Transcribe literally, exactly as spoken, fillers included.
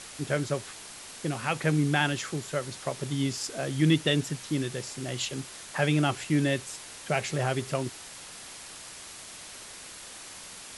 in terms of, you know, how can we manage full service properties, uh, unit density in a destination, having enough units to actually have its own